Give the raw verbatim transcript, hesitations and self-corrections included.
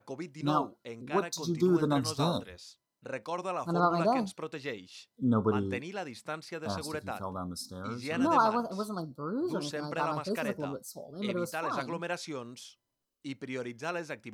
covid dinou encara continua entre nosaltres. Recorda la fórmula que ens protegeix. Mantenir la distància de seguretat. Higiene de mans. Dur sempre la mascareta. Evitar les aglomeracions i prioritzar les activitats